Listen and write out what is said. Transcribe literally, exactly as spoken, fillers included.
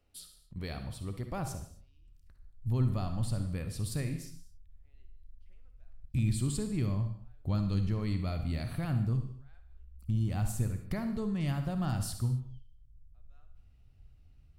Veamos lo que pasa. Volvamos al verso seis. Y sucedió cuando yo iba viajando y acercándome a Damasco,